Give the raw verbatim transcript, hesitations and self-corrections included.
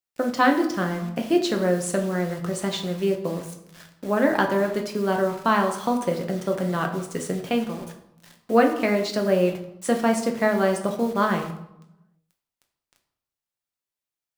From time to time, a hitch arose somewhere in the procession of vehicles. One or other of the two lateral files halted until the knot was disentangled. One carriage delayed sufficed to paralyze the whole line.